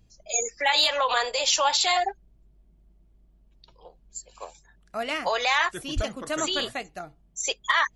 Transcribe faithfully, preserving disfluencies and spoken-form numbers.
El flyer lo mandé yo ayer. Uh, se corta. Hola. Hola. ¿Te sí, te escuchamos perfecto. Sí. perfecto. Sí. Ah,